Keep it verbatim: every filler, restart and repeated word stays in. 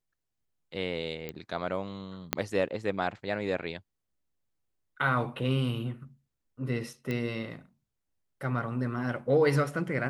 Eh, el camarón es de, es de mar, ya no hay de río. Ah, ok. De este camarón de mar. Oh, es bastante grande.